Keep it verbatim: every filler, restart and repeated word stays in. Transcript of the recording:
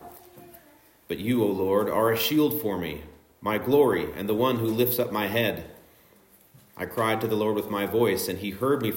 But you, O Lord, are a shield for me, my glory, and the one who lifts up my head. I cried to the Lord with my voice, and he heard me